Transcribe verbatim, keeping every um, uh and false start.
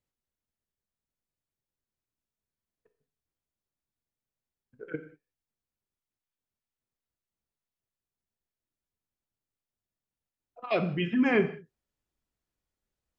Ha, bizim ev